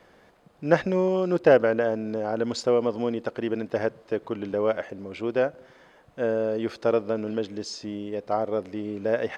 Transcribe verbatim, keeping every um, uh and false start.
نحن نتابع الآن على مستوى مضموني تقريبا انتهت كل اللوائح الموجودة. يفترض أن المجلس يتعرض للائحة